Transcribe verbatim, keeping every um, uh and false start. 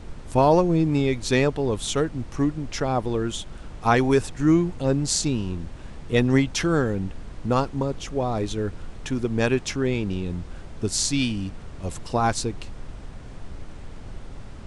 Following the example of certain prudent travelers, I withdrew unseen, and returned, not much wiser, to the Mediterranean, the sea of classic